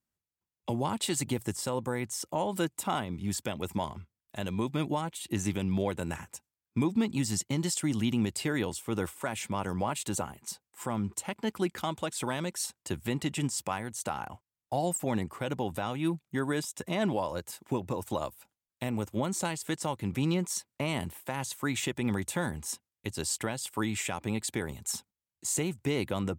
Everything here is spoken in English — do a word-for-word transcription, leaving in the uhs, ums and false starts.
A watch is a gift that celebrates all the time you spent with Mom. And a Movement watch is even more than that. Movement uses industry-leading materials for their fresh, modern watch designs, from technically complex ceramics to vintage-inspired style, all for an incredible value your wrist and wallet will both love. And with one-size-fits-all convenience and fast free shipping and returns, it's a stress-free shopping experience. Save big on the